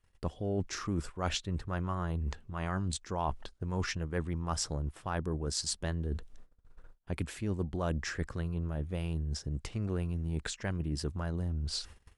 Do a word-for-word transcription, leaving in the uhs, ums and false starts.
The whole truth rushed into my mind. My arms dropped. The motion of every muscle and fiber was suspended. I could feel the blood trickling in my veins and tingling in the extremities of my limbs.